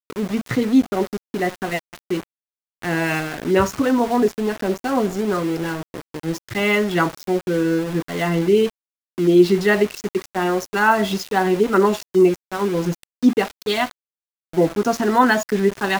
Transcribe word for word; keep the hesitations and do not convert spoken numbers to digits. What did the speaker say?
oublie très vite hein, tout ce qu'il a traversé. Euh, mais en se remémorant des souvenirs comme ça, on se dit non mais là je stresse, j'ai l'impression que je vais pas y arriver, mais j'ai déjà vécu cette expérience-là, j'y suis arrivée, maintenant je suis une expérience dont je suis hyper fière. Bon, potentiellement là ce que je vais traverser